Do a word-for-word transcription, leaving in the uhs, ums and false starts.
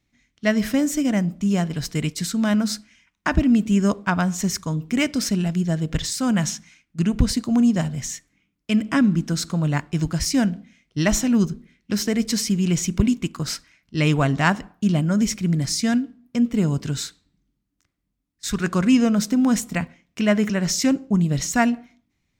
La defensa y garantía de los derechos humanos ha permitido avances concretos en la vida de personas, grupos y comunidades, en ámbitos como la educación, la salud, los derechos civiles y políticos, la igualdad y la no discriminación, entre otros. Su recorrido nos demuestra que la Declaración Universal